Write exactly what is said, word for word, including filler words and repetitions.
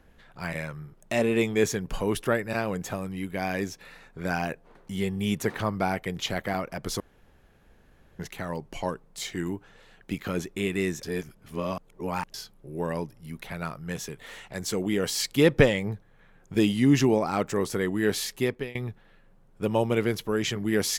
I am editing this in post right now and telling you guys that you need to come back and check out episode Carol part two, because it is the world. You cannot miss it. And so we are skipping the usual outros today. We are skipping the moment of inspiration. We are skipping